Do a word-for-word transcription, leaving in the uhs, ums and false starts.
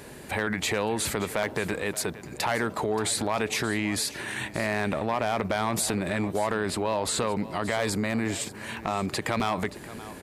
Heritage Hills for the fact that it's a tighter course, a lot of trees, and a lot of out of bounds and, and water as well. So our guys managed um, to come out victorious.